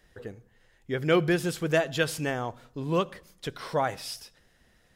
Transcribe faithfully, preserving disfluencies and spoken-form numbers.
You have no business with that just now. Look to Christ.